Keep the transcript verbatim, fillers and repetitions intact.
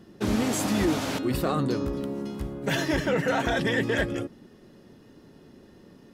I missed you. We found him. Right here.